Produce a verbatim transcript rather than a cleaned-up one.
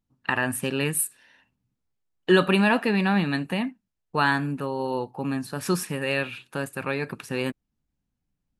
aranceles. Lo primero que vino a mi mente cuando comenzó a suceder todo este rollo, que pues evidentemente